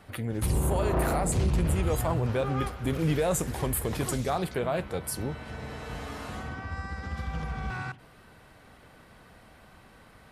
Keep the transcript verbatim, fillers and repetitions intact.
kriegen wir eine voll krass intensive Erfahrung und werden mit dem Universum konfrontiert, sind gar nicht bereit dazu.